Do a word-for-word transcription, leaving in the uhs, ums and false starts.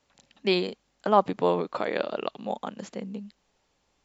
they a lot of people require a lot more understanding